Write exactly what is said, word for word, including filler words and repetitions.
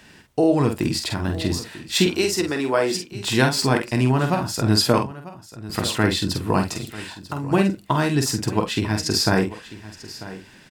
all of these challenges. She is in many ways just like any one of us and has felt frustrations of writing. And when I listen to what she has to say,